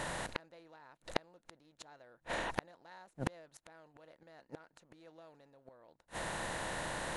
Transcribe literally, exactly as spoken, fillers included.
and they laughed and looked at each other, and at last Bibbs found what it meant not to be alone in the world.